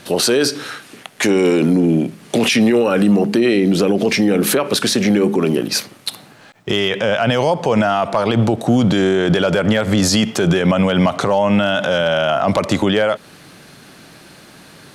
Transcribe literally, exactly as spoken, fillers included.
française que nous continuons à alimenter et nous allons continuer à le faire parce que c'est du néocolonialisme. Et euh, en Europe, on a parlé beaucoup de, de la dernière visite d'Emmanuel Macron, euh, en particulier